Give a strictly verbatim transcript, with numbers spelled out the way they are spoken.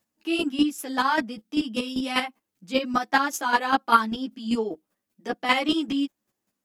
लोकें गी सलाह दित्ती गेई ऐ जे मता सारा पानी पियो। दपैह्रीं दी